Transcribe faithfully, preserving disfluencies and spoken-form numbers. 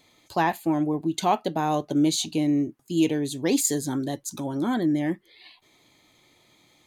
platform where we talked about the Michigan theater's racism that's going on in there.